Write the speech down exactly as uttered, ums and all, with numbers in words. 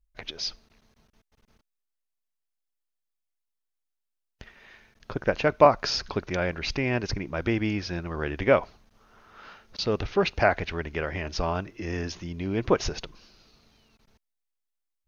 packages. Click that checkbox, click the I understand, it's going to eat my babies, and we're ready to go. So the first package we're going to get our hands on is the new input system.